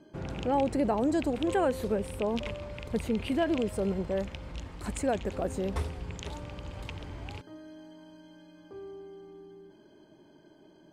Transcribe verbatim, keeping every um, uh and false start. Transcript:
나 어떻게 나 혼자 두고 혼자 갈 수가 있어. 나 지금 기다리고 있었는데, 같이 갈 때까지.